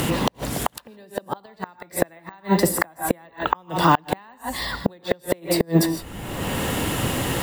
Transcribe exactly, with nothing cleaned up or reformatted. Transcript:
you know, some other topics that I haven't discussed yet on the podcast, which you'll stay tuned